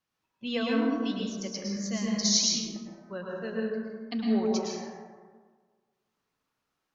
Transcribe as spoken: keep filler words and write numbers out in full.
The only things that concerned the sheep were food and water.